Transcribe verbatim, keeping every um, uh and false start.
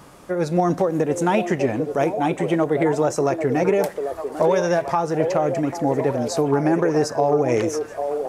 It was more important that it's nitrogen, right? Nitrogen over here is less electronegative, or whether that positive charge makes more of a difference. So remember this always.